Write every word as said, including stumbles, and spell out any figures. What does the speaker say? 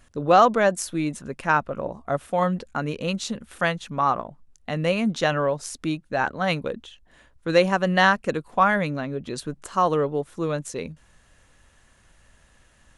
The well-bred Swedes of the capital are formed on the ancient French model, and they in general speak that language, for they have a knack at acquiring languages with tolerable fluency.